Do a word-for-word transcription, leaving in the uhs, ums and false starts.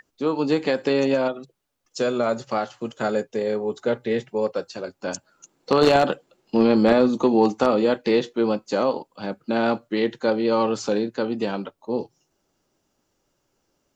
जो मुझे कहते हैं यार चल आज फास्ट फूड खा लेते हैं, वो उसका टेस्ट बहुत अच्छा लगता है। तो यार मैं मैं उसको बोलता हूँ यार टेस्ट पे मत जाओ, अपना पेट का भी और शरीर का भी ध्यान रखो।